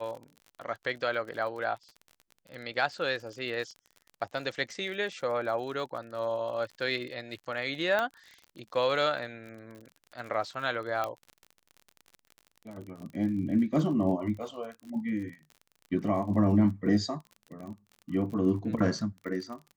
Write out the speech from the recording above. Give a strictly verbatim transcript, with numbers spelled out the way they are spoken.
respecto a lo que laburás. En mi caso es así, es bastante flexible. Yo laburo cuando estoy en disponibilidad y cobro en, en razón a lo que hago. Claro, claro. En, en mi caso no, en mi caso es como que yo trabajo para una empresa, ¿verdad? Yo produzco para esa empresa